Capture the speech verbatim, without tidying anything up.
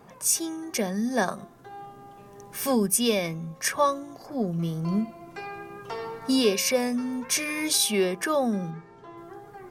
清枕冷，复见窗户明。夜深知雪重，